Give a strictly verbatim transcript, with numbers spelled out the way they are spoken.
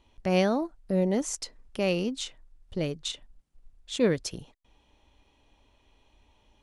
bail, earnest, gage, pledge, surety.